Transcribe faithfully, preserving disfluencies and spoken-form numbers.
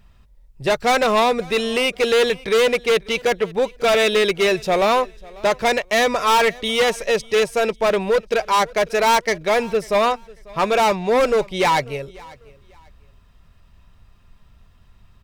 जखन हम दिल्लीक लेल ट्रेन के टिकट बुक करय लेल गेल छलहुँ तखन एमआरटीएस स्टेशन पर मूत्र आ कचराक गन्धसँ हमरा मोन ओकिया गेल।